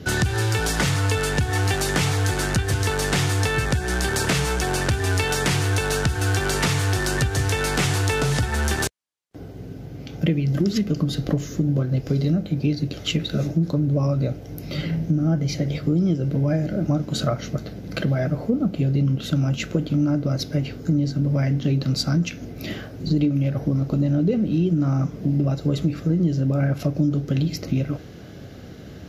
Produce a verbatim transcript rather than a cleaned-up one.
Привіт, друзі! Пілкуємося про футбольний поєдинок, який закінчився рахунком два один. На десятій хвилині забиває Маркус Рашфорд. Відкриває рахунок і один нуль все матч. Потім на двадцять п'ятій хвилині забиває Джейдон Санчо. Зрівнює рахунок один один. І на двадцять восьмій хвилині забиває Факундо Пелістрі.